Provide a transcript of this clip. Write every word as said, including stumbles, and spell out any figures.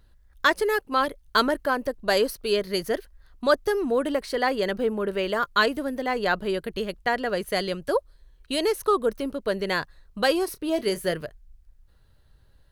Achanakmar Amarkantak biosphere reserve మొత్తం మూడు లక్షల ఎనభై మూడు వేల ఐదు వందల యాభై ఒకటి హెక్టార్ల వైశాల్యంతో యునెస్కో గుర్తింపు పొందిన బయోస్పియర్ రిజర్వ్.